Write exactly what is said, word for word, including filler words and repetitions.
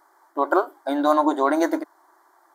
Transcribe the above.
total इन दोनों को जोड़ेंगे तो